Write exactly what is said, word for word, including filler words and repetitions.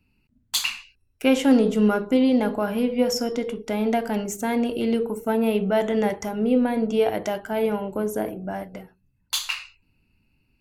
Kesho ni Jumapili na kwa hivyo sote tutaenda kanisani ili kufanya ibada na Tamima ndiye atakayeongoza ibada.